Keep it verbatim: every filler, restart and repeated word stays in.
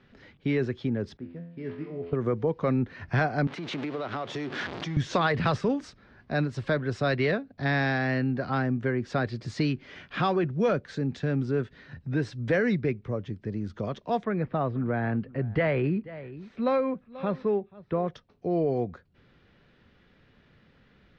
He is a keynote speaker. He is the author of a book on um, teaching people how to do side hustles, and it's a fabulous idea, and I'm very excited to see how it works in terms of this very big project that he's got, offering a thousand rand a day, slow hustle dot org.